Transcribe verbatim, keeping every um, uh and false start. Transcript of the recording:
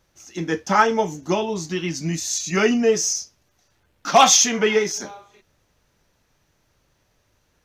In the time of Golus, there is nisyones koshim beyosef.